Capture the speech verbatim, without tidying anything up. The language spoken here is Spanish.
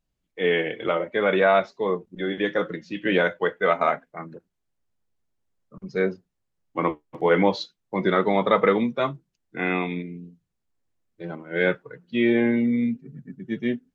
Eh, la verdad es que daría asco, yo diría que al principio y ya después te vas adaptando. Entonces, bueno, podemos continuar con otra pregunta. Em, déjame ver por aquí.